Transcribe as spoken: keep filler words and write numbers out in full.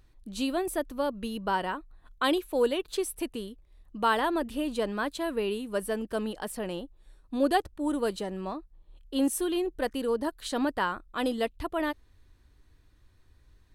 जीवनसत्व बी बारा आणि फोलेटची स्थिती, बाळामध्ये जन्माच्या वेळी वजन कमी असणे, मुदतपूर्व जन्म, इन्सुलिन प्रतिरोधक क्षमता आणि लठ्ठपणा.